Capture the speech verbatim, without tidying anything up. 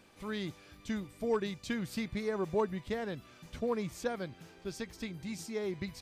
three to forty-two. C P A over Boyd Buchanan, twenty-seven to sixteen. D C A beats